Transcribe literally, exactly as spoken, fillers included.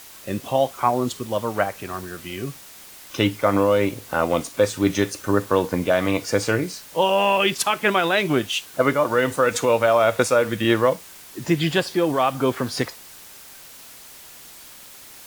And Paul Collins would love a Rack in Army Review. Keith Conroy uh, wants best widgets, peripherals, and gaming accessories. Oh, he's talking my language. Have we got room for a twelve-hour episode with you, Rob? Did you just feel Rob go from six...